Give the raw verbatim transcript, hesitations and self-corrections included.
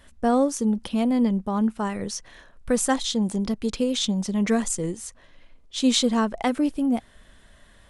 bells and cannon and bonfires, processions and deputations and addresses. She should have everything that